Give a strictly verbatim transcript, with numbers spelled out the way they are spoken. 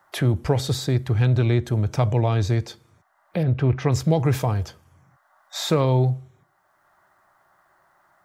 to process it, to handle it, to metabolize it, and to transmogrify it. So